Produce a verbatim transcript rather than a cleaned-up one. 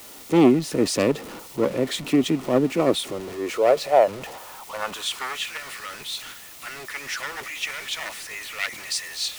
These, they said, were executed by the draftsman with his right hand when under spiritual influence uncontrollably jerked off these likenesses.